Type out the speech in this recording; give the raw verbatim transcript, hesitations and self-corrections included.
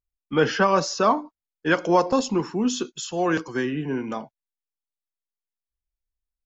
Maca ass-a ilaq waṭas n ufus sɣur yeqbayliyen-nneɣ.